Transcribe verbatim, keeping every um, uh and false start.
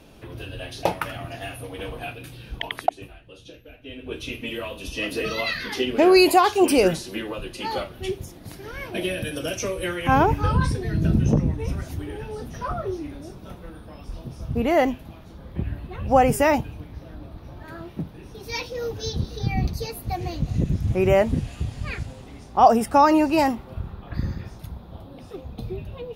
within the next hour, hour and a half, and we know what happened on Tuesday night. Let's check back in with Chief Meteorologist James Adelot. Who are you talking to? Severe weather team coverage. Again, in the metro area, huh? No severe thunderstorm threat. We did. He did. What'd he say? Um, he said he'll be here in just a minute. He did? Yeah. Oh, he's calling you again.